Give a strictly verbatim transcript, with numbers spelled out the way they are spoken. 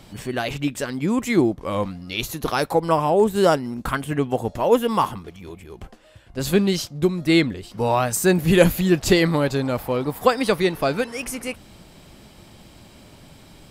Vielleicht liegt's an YouTube. Ähm, nächste drei kommen nach Hause, dann kannst du eine Woche Pause machen mit YouTube. Das finde ich dumm dämlich. Boah, es sind wieder viele Themen heute in der Folge. Freut mich auf jeden Fall. Wird ein X X X...